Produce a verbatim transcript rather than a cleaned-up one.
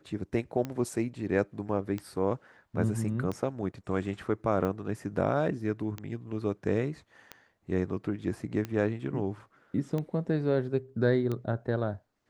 tem como você ir direto de uma vez só, mas assim Uhum. cansa muito. Então a gente foi parando nas cidades, ia dormindo nos hotéis, e aí no outro dia seguia a viagem de E, novo. e são quantas horas da- daí até lá?